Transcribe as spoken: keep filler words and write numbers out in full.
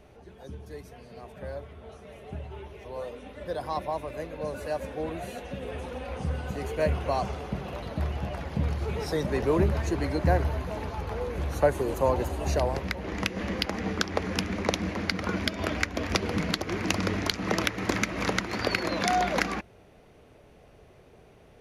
A decent enough crowd. There's a, lot of, a bit of half off, I think, a lot of South supporters, as you expect, but it seems to be building. Should be a good game. So hopefully the Tigers show up.